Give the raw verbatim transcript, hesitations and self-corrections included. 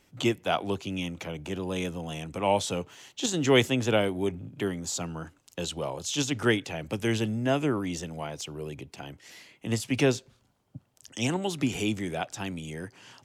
get that looking in, kind of get a lay of the land, but also just enjoy things that I would during the summer as well. It's just a great time. But there's another reason why it's a really good time, and it's because animals' behavior that time of year